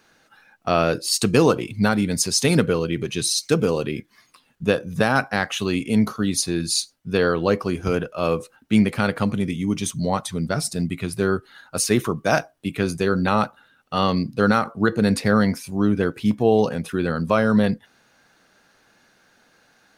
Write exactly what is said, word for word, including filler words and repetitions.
uh, stability, not even sustainability, but just stability, that that actually increases their likelihood of being the kind of company that you would just want to invest in, because they're a safer bet, because they're not um, they're not ripping and tearing through their people and through their environment.